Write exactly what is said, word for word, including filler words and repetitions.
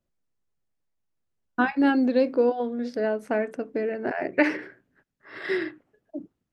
Aynen direkt o olmuş ya, Sertab Erener.